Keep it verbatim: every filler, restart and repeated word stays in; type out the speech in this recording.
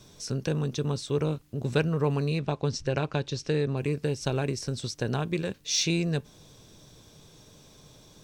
Suntem în ce măsură Guvernul României va considera că aceste măriri de salarii sunt sustenabile și ne